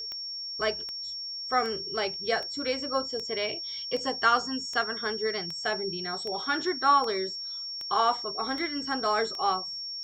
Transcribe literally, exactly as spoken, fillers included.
like from like yeah two days ago till today, it's a thousand seven hundred and seventy now. So a hundred dollars off of a hundred and ten dollars off